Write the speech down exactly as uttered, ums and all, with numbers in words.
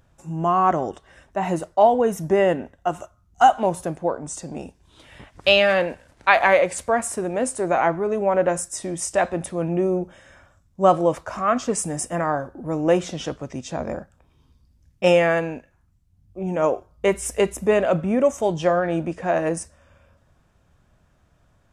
modeled, that has always been of utmost importance to me. And I, I expressed to the mister that I really wanted us to step into a new level of consciousness in our relationship with each other. And, you know, it's it's been a beautiful journey because